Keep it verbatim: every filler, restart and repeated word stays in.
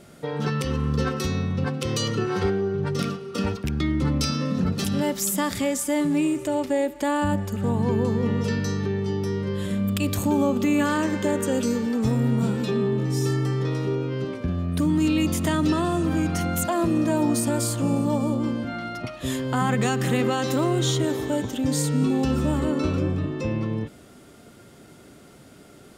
საფხეზე მიტოვებ დადრო ვკითხულობდი არ დაწერილ რომანს თუ მილით და მალვით წამდა უსასრულოდ არ გაქრება დრო შეხვედრის მოვა